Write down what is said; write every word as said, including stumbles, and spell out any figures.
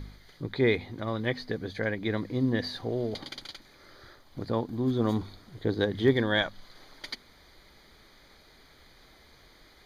Okay, now the next step is trying to get them in this hole without losing them because of that jigging wrap.